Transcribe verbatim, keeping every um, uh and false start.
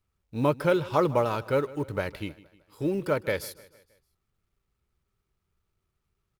مکھل ہڑبڑا کر اٹھ بیٹھی۔ خون کا ٹیسٹ